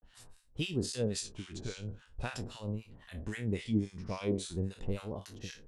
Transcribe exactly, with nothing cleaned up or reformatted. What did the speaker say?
He was certain to return, plant a colony, and bring the heathen tribes within the pale of the church.